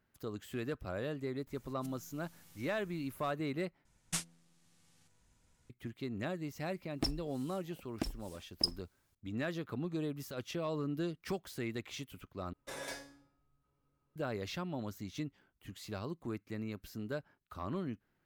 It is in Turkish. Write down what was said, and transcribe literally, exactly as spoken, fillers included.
haftalık sürede paralel devlet yapılanmasına diğer bir ifadeyle Türkiye'nin neredeyse her kentinde onlarca soruşturma başlatıldı. Binlerce kamu görevlisi açığa alındı, çok sayıda kişi tutuklandı. Daha yaşanmaması için Türk Silahlı Kuvvetleri'nin yapısında kanun